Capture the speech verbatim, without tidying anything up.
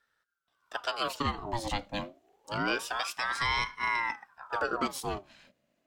Tak to je vlastně obezřetně. Já si myslím, že nebo obecně